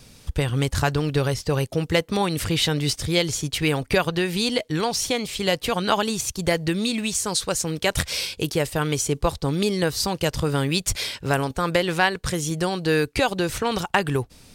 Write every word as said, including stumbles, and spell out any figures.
Permettra donc de restaurer complètement une friche industrielle située en cœur de ville, l'ancienne filature Norlis qui date de mille huit cent soixante-quatre et qui a fermé ses portes en mille neuf cent quatre-vingt-huit. Valentin Belval, président de Cœur de Flandre Agglo.